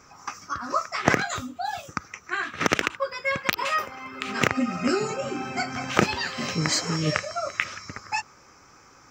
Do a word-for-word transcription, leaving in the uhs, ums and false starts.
Paus tak malam pun. Ha, apa kata kat dalam? Nak kena ni. Masalah.